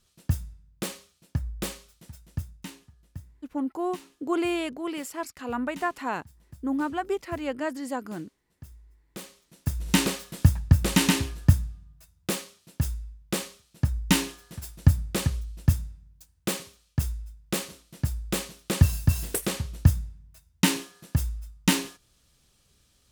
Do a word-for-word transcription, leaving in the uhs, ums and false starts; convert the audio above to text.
फनखौ गले गले चार्ज खालामबाय दाथा, नङाब्ला बेटारिया गाज्रि जागोन।